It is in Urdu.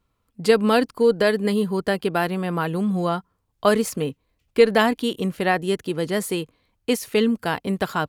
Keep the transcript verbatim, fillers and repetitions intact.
جب مرد کو درد نہیں ہوتا کے بارے میں معلوم ہوا اور اس میں کردار کی انفرادیت کی وجہ سے اس فلم کا انتخاب